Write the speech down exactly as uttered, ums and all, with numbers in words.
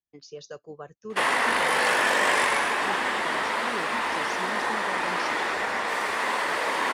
diferències de cobertura i de les prioritzacions d'intervenció.